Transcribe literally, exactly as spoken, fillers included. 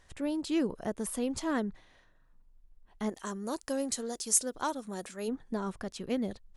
dreamed you at the same time. And I'm not going to let you slip out of my dream now I've got you in it.